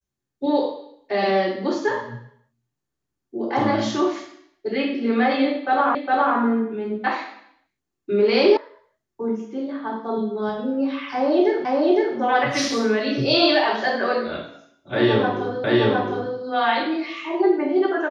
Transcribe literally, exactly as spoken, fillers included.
فوق آه، جثة، وأنا تمام. شفت رجل ميت طالعة طالعة من من تحت ملاية. قلت لها طلعيني حالا حالا، وطبعا ريحة الفورمالين ايه بقى مش قادرة أقول لك. قلت لها ايوه، طل... قلت لها ايوه. طلعيني حالا من هنا.